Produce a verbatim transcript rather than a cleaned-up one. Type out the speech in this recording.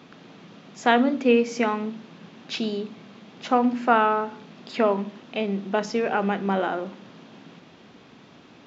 Simon Tay Seong Chee, Chong Fah Cheong and Bashir Ahmad Mallal